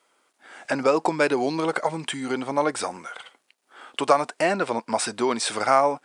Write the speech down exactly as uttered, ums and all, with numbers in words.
En welkom bij de wonderlijke avonturen van Alexander. Tot aan het einde van het Macedonische verhaal